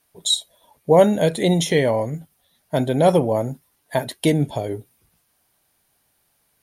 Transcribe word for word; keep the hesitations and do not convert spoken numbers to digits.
one at Incheon and another one at Gimpo.